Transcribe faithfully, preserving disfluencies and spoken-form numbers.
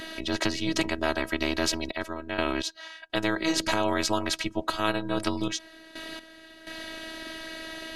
Just because you think of that every day doesn't mean everyone knows. And there is power as long as people kind of know the loose